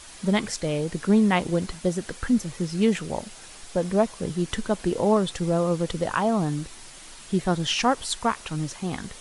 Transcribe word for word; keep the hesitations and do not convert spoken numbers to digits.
The next day the Green Knight went to visit the princess as usual, but directly he took up the oars to row over to the island, he felt a sharp scratch on his hand.